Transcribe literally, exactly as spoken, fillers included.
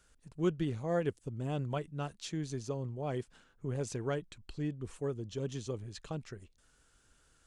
It would be hard if the man might not choose his own wife, who has a right to plead before the judges of his country.